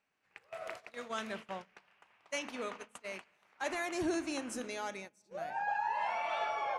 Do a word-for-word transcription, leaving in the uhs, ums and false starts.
You're wonderful. Thank you, Open Stage. Are there any Whovians in the audience tonight?